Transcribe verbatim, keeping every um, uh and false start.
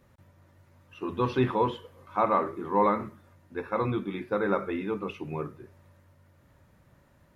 Sus dos hijos, Harald y Roland, dejaron de utilizar el apellido tras su muerte.